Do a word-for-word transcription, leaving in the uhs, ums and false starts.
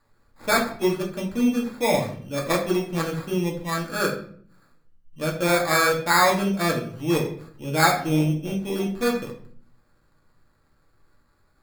Such is the completest form that equity can assume upon earth. But there are a thousand others which, without being equally perfect,